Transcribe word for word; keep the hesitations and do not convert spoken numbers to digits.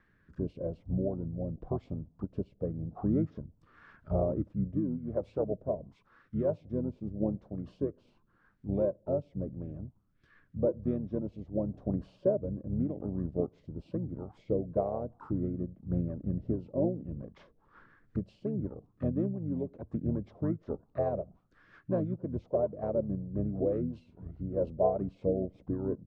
this as more than one person participating in creation. Uh, if you do, you have several problems. Yes, Genesis one twenty-six, let us make man, but then Genesis one twenty-seven immediately reverts to the singular. So God created man in his own image. It's singular. And then when you look at the image creature, Adam. Now, you can describe Adam in many ways. He has body, soul, spirit,